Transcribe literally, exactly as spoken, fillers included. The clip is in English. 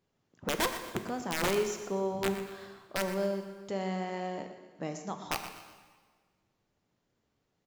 weather because I always go over there where it's not hot